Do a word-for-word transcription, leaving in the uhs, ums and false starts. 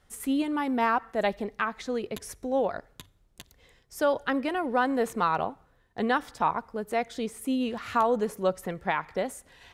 see in my map that I can actually explore. So I'm going to run this model. Enough talk. Let's actually see how this looks in practice.